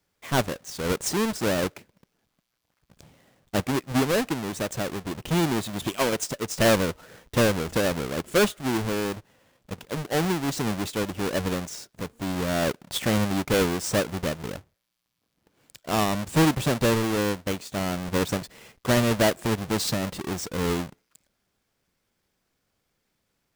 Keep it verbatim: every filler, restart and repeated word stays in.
have it. So it seems like, like the, the American news, that's how it would be. The Canadian news would just be, oh, it's t- it's terrible, terrible, terrible. Like first we heard, like only recently we started to hear evidence that the uh, strain in the U K was slightly deadlier. Um, thirty percent deadlier based on those things. Granted, that thirty percent is a